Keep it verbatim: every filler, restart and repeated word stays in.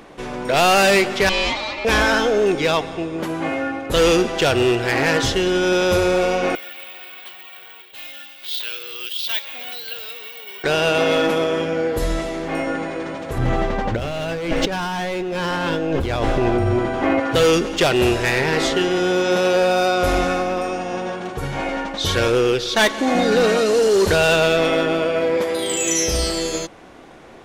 Đời cha ngang dọc từ trần hè xưa, sử sách lưu đời. Đời trai ngang dọc từ trần hè xưa, sử sách lưu đời.